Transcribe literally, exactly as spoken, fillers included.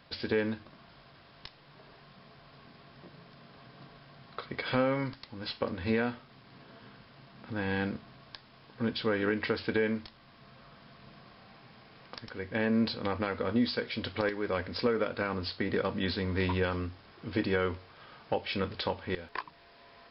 It in, click home on this button here, and then run it to where you're interested in. I click end, and I've now got a new section to play with. I can slow that down and speed it up using the um, video option at the top here.